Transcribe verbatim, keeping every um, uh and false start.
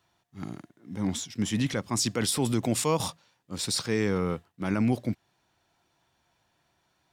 euh, ben on, je me suis dit que la principale source de confort, euh, ce serait euh, ben l'amour qu'on